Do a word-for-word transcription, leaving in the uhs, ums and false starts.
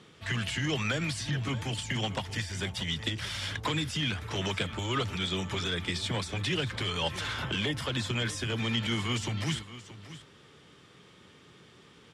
Culture, même s'il peut poursuivre en partie ses activités. Qu'en est-il pour Bocapôle? Nous avons posé la question à son directeur. Les traditionnelles cérémonies de vœux sont bousculées.